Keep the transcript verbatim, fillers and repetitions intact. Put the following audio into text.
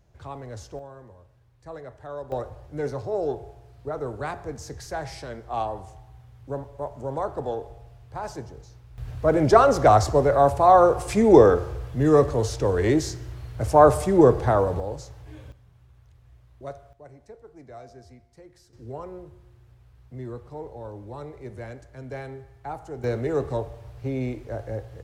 calming a storm or telling a parable. And there's a whole rather rapid succession of rem- remarkable passages. But in John's Gospel, there are far fewer miracle stories, far fewer parables. What, what he typically does is he takes one miracle or one event, and then after the miracle, he uh,